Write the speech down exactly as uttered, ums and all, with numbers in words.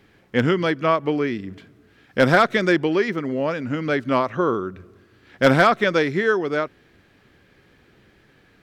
in whom they've not believed? And how can they believe in one in whom they've not heard? And how can they hear without